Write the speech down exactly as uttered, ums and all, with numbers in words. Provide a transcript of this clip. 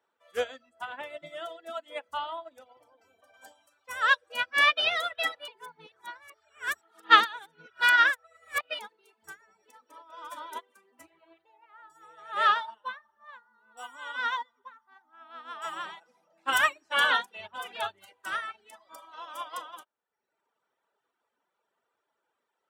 人才流流的好友，张家溜溜的瑞和祥，马溜的朋友，月亮弯弯弯，看上溜溜的朋友。